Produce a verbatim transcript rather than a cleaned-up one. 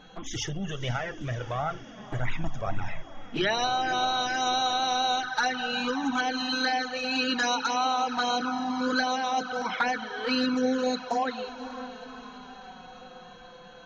से शुरू जो निहायत मेहरबान रहमत वाला है। या अय्युहल्लज़ीना आमनू ला तुहर्रिमू